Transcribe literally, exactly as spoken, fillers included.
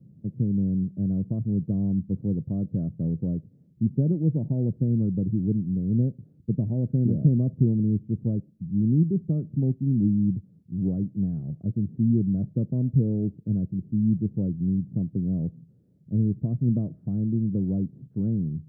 I came in, and I was talking with Dom before the podcast. I was like, he said it was a Hall of Famer, but he wouldn't name it. But the Hall of Famer yeah. came up to him, and he was just like, you need to start smoking weed right now. I can see you're messed up on pills, and I can see you just, like, need something else. And he was talking about finding the right strain.